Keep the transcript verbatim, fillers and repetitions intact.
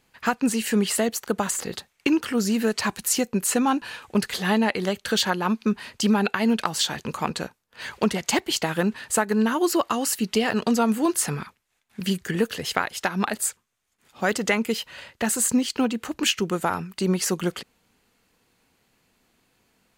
hatten sie für mich selbst gebastelt, inklusive tapezierten Zimmern und kleiner elektrischer Lampen, die man ein- und ausschalten konnte. Und der Teppich darin sah genauso aus wie der in unserem Wohnzimmer. Wie glücklich war ich damals. Heute denke ich, dass es nicht nur die Puppenstube war, die mich so glücklich